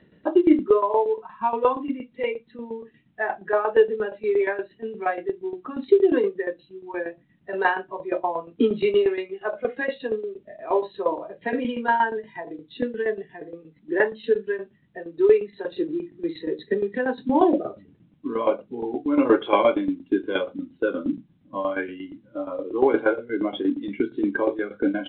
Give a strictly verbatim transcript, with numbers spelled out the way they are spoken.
How did it go? How long did it take to uh, gather the materials and write the book, considering that you were a man of your own, engineering, a profession, also a family man, having children, having grandchildren, and doing such a big research? Can you tell us more about it? Right. Well, when I retired in two thousand seven, I uh, always had very much an interest in Kosciuszko National